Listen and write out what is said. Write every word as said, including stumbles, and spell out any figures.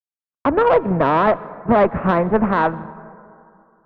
I'm not like not, but I kind of have